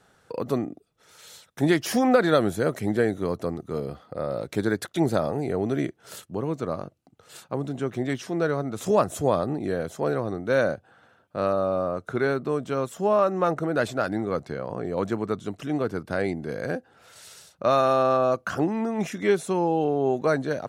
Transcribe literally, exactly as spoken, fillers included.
어떤 굉장히 추운 날이라면서요. 굉장히 그 어떤 그 아, 계절의 특징상 예, 오늘이 뭐라고 하더라. 아무튼 저 굉장히 추운 날이라고 하는데 소환, 소환, 예, 소환이라고 하는데 아 그래도 저 소환만큼의 날씨는 아닌 것 같아요. 예, 어제보다도 좀 풀린 것 같아서 다행인데 아 강릉 휴게소가 이제